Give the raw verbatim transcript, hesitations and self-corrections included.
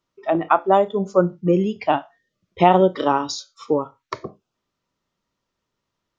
eine Ableitung von Melica, Perlgras, vor.